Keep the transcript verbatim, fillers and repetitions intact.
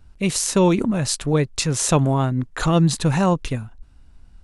If so, you must wait till someone comes to help you.